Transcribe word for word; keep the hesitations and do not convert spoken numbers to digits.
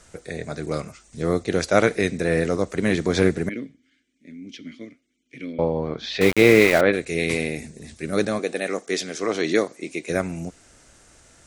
eh, matricularnos. Yo quiero estar entre los dos primeros, si puede ser el primero, es mucho mejor. Pero sé que, a ver, que el primero que tengo que tener los pies en el suelo soy yo y que quedan muy...